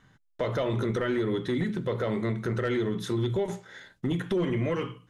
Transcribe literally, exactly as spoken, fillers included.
пока он контролирует элиты, пока он контролирует силовиков, никто не может